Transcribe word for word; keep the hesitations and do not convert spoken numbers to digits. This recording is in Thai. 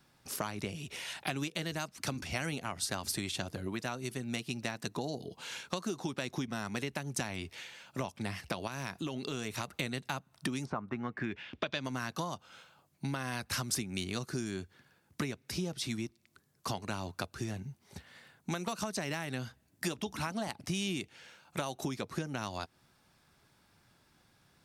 Friday and we ended up comparing ourselves to each other without even making that the goal ก็คือคุยไปคุยมาไม่ได้ตั้งใจหรอกนะแต่ว่าลงเอยครับ ended up doing something ก็คือไปไปมาๆก็มาทำสิ่งนี้ก็คือเปรียบเทียบชีวิตของเรากับเพื่อนมันก็เข้าใจได้เนอะเกือบทุกครั้งแหละที่เราคุยกับเพื่อนเราอะ